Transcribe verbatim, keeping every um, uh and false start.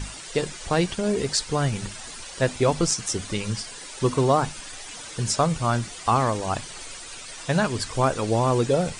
Yet Plato explained that the opposites of things look alike, and sometimes are alike, and that was quite a while ago.